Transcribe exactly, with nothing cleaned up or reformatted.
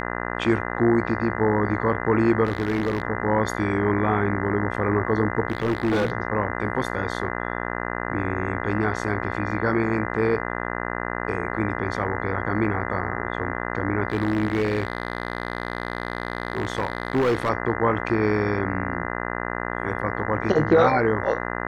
circuiti tipo di corpo libero che vengono proposti online, volevo fare una cosa un po' più tranquilla, certo. Però al tempo stesso mi impegnassi anche fisicamente, e quindi pensavo che la camminata, insomma, camminate lunghe, non so, tu hai fatto qualche hai fatto qualche itinerario? Ho,